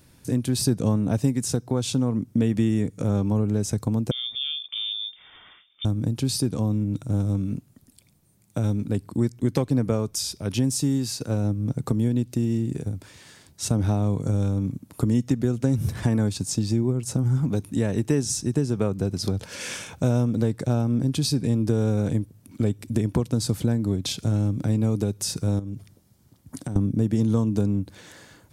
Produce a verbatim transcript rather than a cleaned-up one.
interested on, I think it's a question or maybe uh, more or less a commentary. I'm interested on, um, um, like we're, we're talking about agencies, um, a community, uh, somehow um, community building. I know I should say the word somehow, but yeah, it is it is about that as well. Um, like I'm interested in the in, like the importance of language. Um, I know that um, um, maybe in London,